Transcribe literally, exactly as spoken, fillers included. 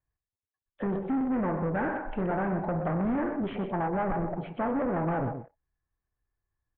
El fill menor d'edat quedarà en companyia i sota la guarda i custòdia de la mare.